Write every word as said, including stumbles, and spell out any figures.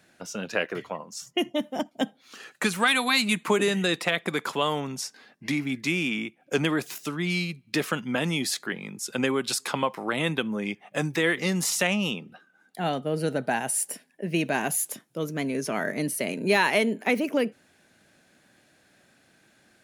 That's an Attack of the Clones. Because right away you'd put in the Attack of the Clones D V D, and there were three different menu screens, and they would just come up randomly, and they're insane. Oh, those are the best. The best. Those menus are insane. Yeah, and I think like